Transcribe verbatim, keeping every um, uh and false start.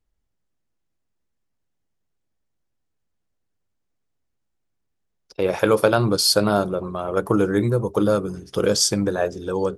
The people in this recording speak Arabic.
هي حلوة فعلا، بس أنا لما باكل الرنجة باكلها بالطريقة السيمبل عادي، اللي هو